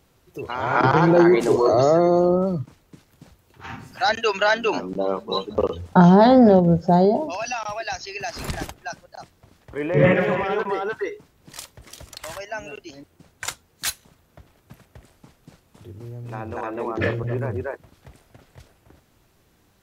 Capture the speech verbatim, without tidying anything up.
Ah, ah. Random, random. Ah, no saya. Oh, wala, wala. Sige lang, sige lang. Black, black. Relay na malo, malo di. Okay lang, Rudy. Lalo, lalo, lalo.